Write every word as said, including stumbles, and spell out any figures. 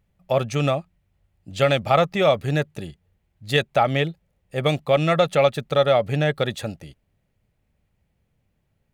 ଅର୍ଜୁନ, ଜଣେ ଭାରତୀୟ ଅଭିନେତ୍ରୀ ଯିଏ ତାମିଲ ଏବଂ କନ୍ନଡ଼ ଚଳଚ୍ଚିତ୍ରରେ ଅଭିନୟ କରିଛନ୍ତି ।